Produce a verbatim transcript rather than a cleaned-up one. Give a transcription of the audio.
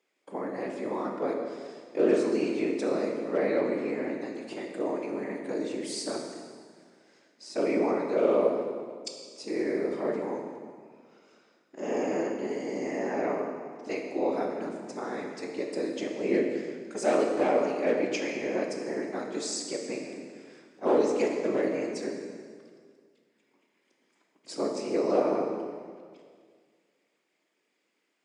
corner if you want, but it'll just lead you to like right over here, and then you can't go anywhere because you suck. So you want to go to Hardy Home. And yeah, I don't think we'll have enough time to get to the gym leader, because I like battling every trainer that's in there, not just skipping. I always get the right answer. So let's heal up.